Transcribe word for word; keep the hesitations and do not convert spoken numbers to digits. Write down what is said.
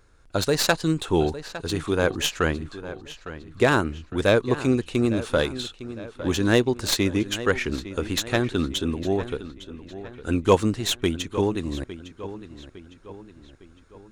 As they sat and talked, as if without restraint, Gan, without looking the king in the face, was enabled to see the expression of his countenance in the water, and governed his speech accordingly.